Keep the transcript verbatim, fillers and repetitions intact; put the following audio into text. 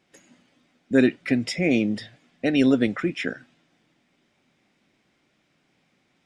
That it contained any living creature.